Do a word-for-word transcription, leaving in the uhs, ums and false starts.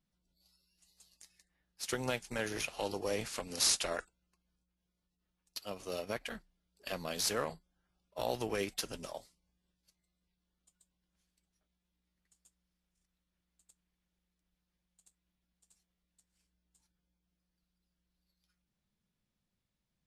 String length measures all the way from the start of the vector, M I zero, all the way to the null.